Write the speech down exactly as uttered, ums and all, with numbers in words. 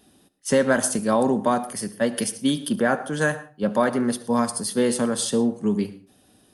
Seepärast tegi aurupaat keset väikest viiki peatuse ja paadimees puhastas veesalast sõukruvi.